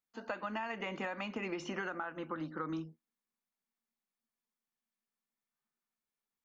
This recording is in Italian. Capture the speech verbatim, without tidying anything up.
ottagonale ed è interamente rivestito da marmi policromi.